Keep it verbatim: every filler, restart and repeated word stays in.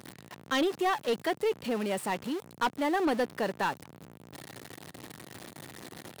आणि त्या एकत्रित ठेवण्यासाठी आपल्याला मदत करतात.